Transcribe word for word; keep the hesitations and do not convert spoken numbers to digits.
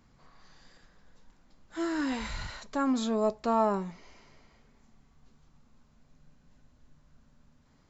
там живота